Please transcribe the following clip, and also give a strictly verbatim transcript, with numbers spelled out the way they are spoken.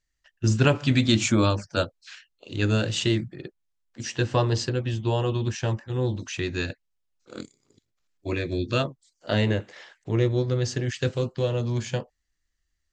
ızdırap gibi geçiyor o hafta. Ya da şey e, üç defa mesela biz Doğu Anadolu şampiyonu olduk şeyde, e, voleybolda. Aynen. Voleybolda mesela üç defa Doğu Anadolu